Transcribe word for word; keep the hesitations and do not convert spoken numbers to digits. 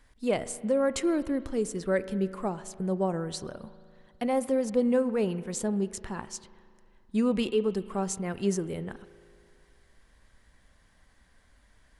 Yes, there are two or three places where it can be crossed when the water is low, and as there has been no rain for some weeks past, you will be able to cross now easily enough.